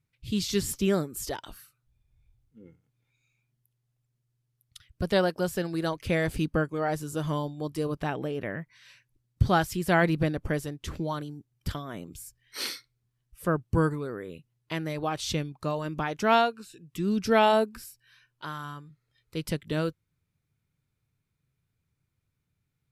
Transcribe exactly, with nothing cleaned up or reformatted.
he's just stealing stuff. Mm. But they're like, listen, we don't care if he burglarizes a home. We'll deal with that later. Plus, he's already been to prison twenty times for burglary. And they watched him go and buy drugs, do drugs. Um, they took notes.